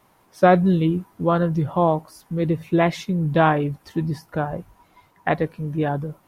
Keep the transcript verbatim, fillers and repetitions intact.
Suddenly, one of the hawks made a flashing dive through the sky, attacking the other.